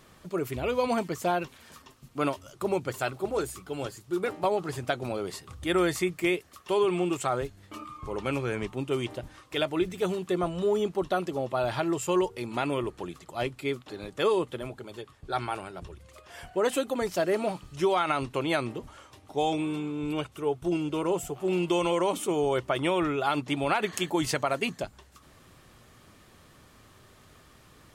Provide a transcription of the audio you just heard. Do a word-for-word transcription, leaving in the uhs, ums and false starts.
Por el final hoy vamos a empezar, bueno, ¿cómo empezar? ¿Cómo decir? ¿Cómo decir? Primero vamos a presentar como debe ser. Quiero decir que todo el mundo sabe, por lo menos desde mi punto de vista, que la política es un tema muy importante como para dejarlo solo en manos de los políticos. Hay que tener, todos tenemos que meter las manos en la política. Por eso hoy comenzaremos Joan Antoniando con nuestro pundoroso, pundonoroso español antimonárquico y separatista.